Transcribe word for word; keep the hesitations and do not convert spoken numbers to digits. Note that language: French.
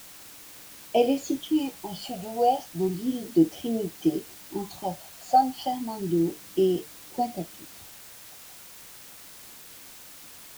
Elle est située au sud-ouest de l'île de Trinité, entre San Fernando et Pointe-à-Pitre.